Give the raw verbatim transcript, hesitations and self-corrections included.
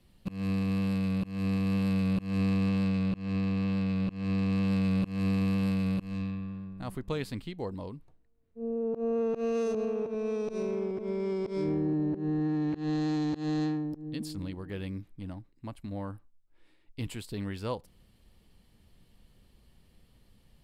Now if we play this in keyboard mode, instantly we're getting, you know, much more interesting result.